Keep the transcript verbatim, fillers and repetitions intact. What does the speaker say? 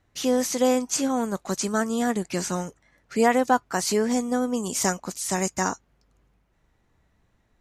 ヒュースレーン地方の小島にある漁村、フヤルバッカ周辺の海に散骨された。